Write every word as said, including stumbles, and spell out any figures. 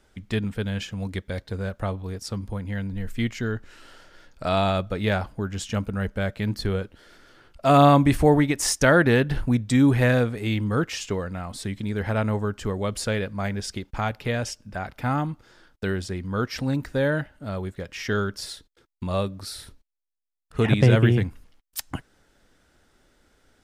we didn't finish, and we'll get back to that probably at some point here in the near future. Uh, but yeah, we're just jumping right back into it. Um, before we get started, we do have a merch store now. So you can either head on over to our website at mind escape podcast dot com. There's a merch link there. Uh, we've got shirts, mugs, hoodies, yeah, everything.